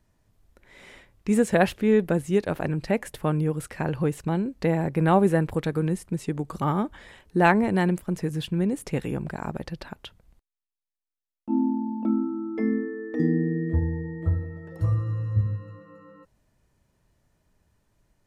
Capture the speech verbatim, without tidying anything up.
Dieses Hörspiel basiert auf einem Text von Joris Karl Huysmans, der genau wie sein Protagonist Monsieur Bougrain lange in einem französischen Ministerium gearbeitet hat.